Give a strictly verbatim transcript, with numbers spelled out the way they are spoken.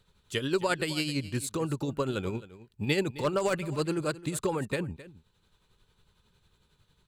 చెల్లుబాటయ్యే ఈ డిస్కౌంట్ కూపన్లను నేను కొన్న వాటికి బదులుగా తీస్కోమంటేన్?